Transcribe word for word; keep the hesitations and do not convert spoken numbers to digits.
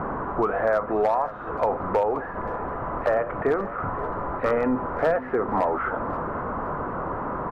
would have loss of both active and passive motion.